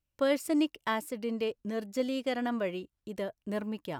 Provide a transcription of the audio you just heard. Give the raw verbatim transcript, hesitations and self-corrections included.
പെർസെനിക് ആസിഡിന്റെ നിർജ്ജലീകരണം വഴി ഇത് നിർമ്മിക്കാം.